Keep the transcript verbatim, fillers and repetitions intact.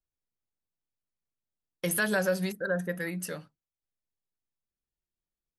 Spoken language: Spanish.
¿Estas las has visto, las que te he dicho?